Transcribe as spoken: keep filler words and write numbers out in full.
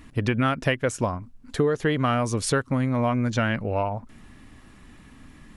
It did not take us long. Two or three miles of circling along the giant wall.